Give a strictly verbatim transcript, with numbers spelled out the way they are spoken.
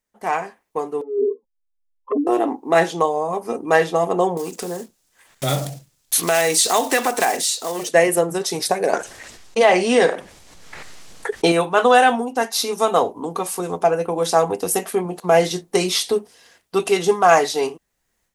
Tá, quando quando eu era mais nova, mais nova não muito, né? Tá? Mas há um tempo atrás, há uns dez anos eu tinha Instagram. E aí, eu, mas não era muito ativa, não. Nunca fui uma parada que eu gostava muito. Eu sempre fui muito mais de texto do que de imagem.